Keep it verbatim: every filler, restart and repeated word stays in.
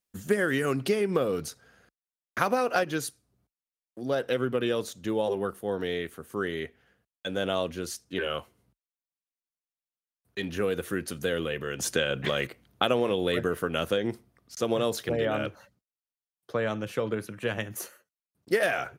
very own game modes. How about I just let everybody else do all the work for me for free, and then I'll just, you know, enjoy the fruits of their labor instead. Like, I don't want to labor for nothing. Someone else can play do on, that. Play on the shoulders of giants. Yeah,